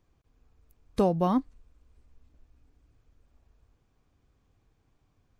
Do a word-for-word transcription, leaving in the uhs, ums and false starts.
Тоба.